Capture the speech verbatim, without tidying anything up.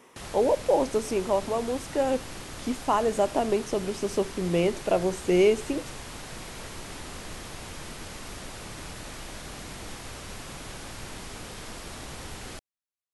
Ou o oposto, assim, coloca uma música que fala exatamente sobre o seu sofrimento pra você, sim.